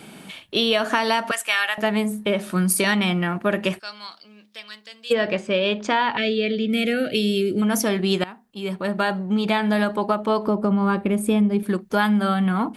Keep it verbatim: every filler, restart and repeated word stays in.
Y ojalá pues que ahora también eh, funcione, ¿no? Porque es como, mm, tengo entendido que se echa ahí el dinero y uno se olvida y después va mirándolo poco a poco cómo va creciendo y fluctuando, ¿no?